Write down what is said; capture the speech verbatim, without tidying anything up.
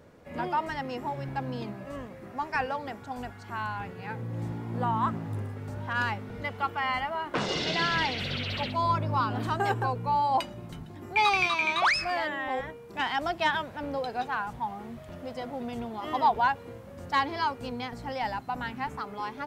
แล้วก็มันจะมีพวกวิตามินป้องกันโรคเหน็บชงเหน็บชาอย่างเงี้ยหรอใช่เหน็บกาแฟได้ปะไม่ได้โกโก้ดีกว่าเราชอบเหน็บโกโก้แหมเล่นมุกแต่แอปเมื่อกี้แอมดูเอกสารของดีเจภูมิเมนูเขาบอกว่าจานที่เรากินเนี่ยเฉลี่ยแล้วประมาณแค่สามร้อยห้า